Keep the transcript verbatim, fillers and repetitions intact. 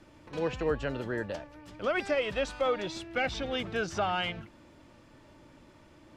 more storage under the rear deck. And let me tell you, this boat is specially designed